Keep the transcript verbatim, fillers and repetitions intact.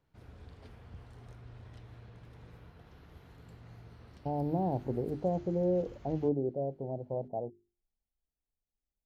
আহ, না আসলে এটা আসলে আমি বলি এটা তোমার সবার কারো